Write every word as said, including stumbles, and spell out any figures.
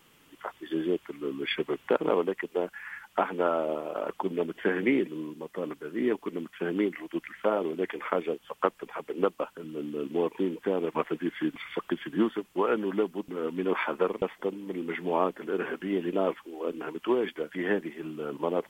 احتجاجات الشباب تاعنا، ولكن احنا كنا متفاهمين المطالب هذه وكنا متفاهمين ردود الفعل. ولكن حاجه فقط نحب ننبه المواطنين تاعنا مع فضيله السقي سيدي يوسف، وانه لابد من الحذر خاصه من المجموعات الارهابيه اللي نعرفوا انها متواجده في هذه المناطق